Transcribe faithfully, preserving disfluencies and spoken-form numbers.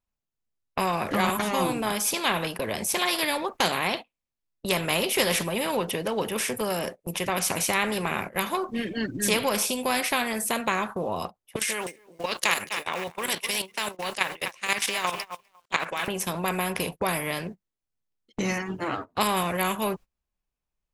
呃，然后嗯呢，新来了一个人，新来一个人，我本来也没觉得什么，因为我觉得我就是个你知道小虾米嘛。然后嗯嗯嗯结果新官上任三把火，就是我感觉啊，我不是很确定，但我感觉他是要把管理层慢慢给换人。天呐，啊、然后